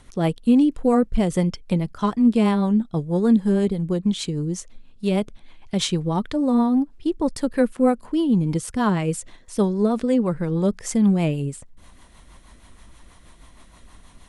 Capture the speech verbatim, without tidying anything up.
like any poor peasant in a cotton gown, a woolen hood, and wooden shoes. Yet, as she walked along, people took her for a queen in disguise, so lovely were her looks and ways.